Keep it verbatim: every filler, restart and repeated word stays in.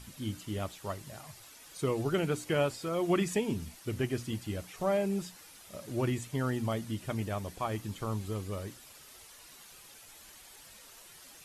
E T Fs right now. So we're going to discuss uh, what he's seen, the biggest E T F trends, uh, what he's hearing might be coming down the pike in terms of uh,